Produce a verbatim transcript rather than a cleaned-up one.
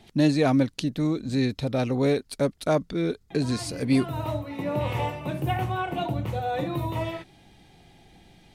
نزي عملكيتو زي تدالوه تبتاب ازي السعبيو